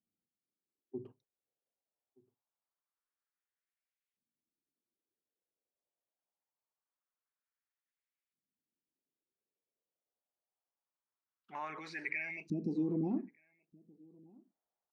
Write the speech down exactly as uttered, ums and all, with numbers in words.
اه الجزء اللي كان أحمد سمعت زورو معاه.